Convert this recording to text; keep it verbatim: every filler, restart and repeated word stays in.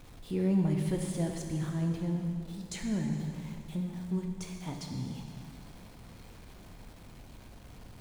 Hearing my footsteps behind him, he turned and looked at me.